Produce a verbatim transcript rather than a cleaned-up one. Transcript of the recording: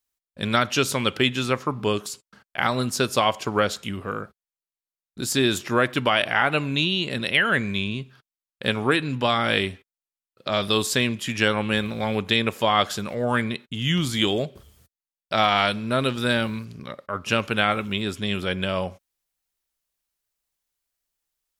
And not just on the pages of her books, Alan sets off to rescue her. This is directed by Adam Nee and Aaron Nee, and written by uh, those same two gentlemen, along with Dana Fox and Oren Uziel. Uh, none of them are jumping out at me as names I know.